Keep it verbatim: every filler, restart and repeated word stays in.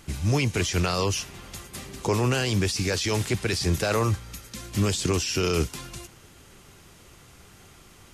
muy impresionados con una investigación que presentaron nuestros uh,